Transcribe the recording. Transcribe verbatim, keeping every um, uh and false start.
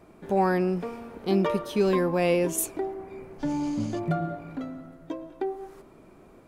Born in peculiar ways.